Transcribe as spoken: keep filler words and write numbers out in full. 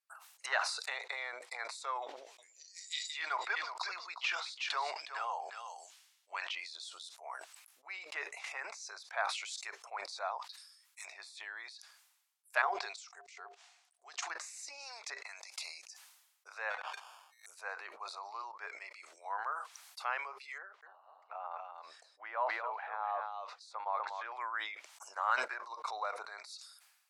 Yes, and, and, and so, you know, biblically, we just don't know when Jesus was born. We get hints, as Pastor Skip points out in his series, found in Scripture, which would seem to indicate that that it was a little bit maybe warmer time of year. Um, we also have some auxiliary non-biblical evidence